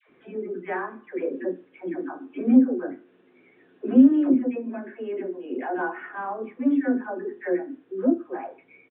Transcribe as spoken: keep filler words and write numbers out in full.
to exacerbate the potential problem, to make it worse. We need to think more creatively about how to ensure public servants look like